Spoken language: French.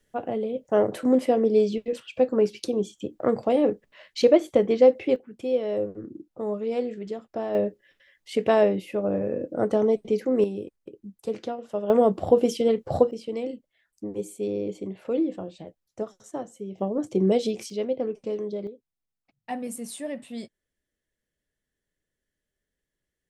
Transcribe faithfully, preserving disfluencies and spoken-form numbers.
Ah, allez. Enfin, tout le monde fermait les yeux. Enfin, je sais pas comment expliquer, mais c'était incroyable. Je sais pas si tu as déjà pu écouter euh, en réel, je veux dire, pas, euh, je sais pas, euh, sur euh, Internet et tout, mais quelqu'un, enfin vraiment un professionnel professionnel, mais c'est c'est une folie. Enfin, j'adore ça. C'est, enfin, vraiment, c'était magique. Si jamais tu as l'occasion d'y aller. Ah, mais c'est sûr. Et puis,